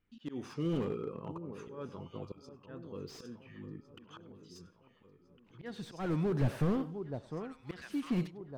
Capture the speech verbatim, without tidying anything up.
qui est au fond, euh, encore une fois, dans, dans, dans un cadre, celle du, du pragmatisme. Eh bien, ce sera le mot de la fin. Merci Philippe.